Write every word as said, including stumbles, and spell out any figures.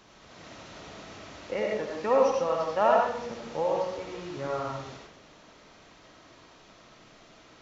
Это все, что останется после меня.